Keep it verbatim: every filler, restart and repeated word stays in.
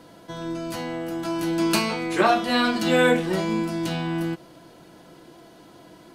Drop down the dirt lane,